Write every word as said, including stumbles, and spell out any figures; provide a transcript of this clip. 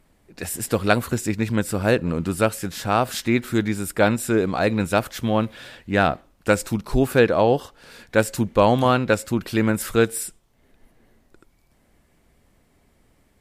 das ist doch langfristig nicht mehr zu halten. Und du sagst jetzt, Scharf steht für dieses Ganze im eigenen Saft schmoren. Ja, das tut Kohfeldt auch, das tut Baumann, das tut Clemens Fritz.